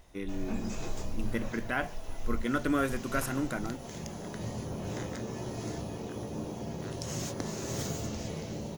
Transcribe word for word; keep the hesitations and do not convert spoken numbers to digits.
el interpretar, porque no te mueves de tu casa nunca, ¿no?